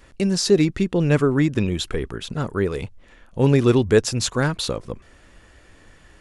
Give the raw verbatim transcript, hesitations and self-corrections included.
In the city, people never read the newspapers, not really. Only little bits and scraps of them.